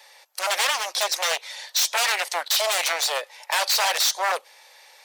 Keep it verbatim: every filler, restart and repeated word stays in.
And if anything, kids may spread it if they're teenagers uh, outside of school.